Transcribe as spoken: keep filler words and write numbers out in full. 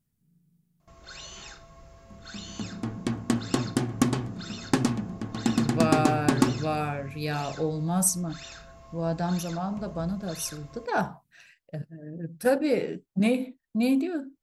Var var ya, olmaz mı? Bu adam zamanında bana da asıldı da. Ee, tabii, ne ne diyor?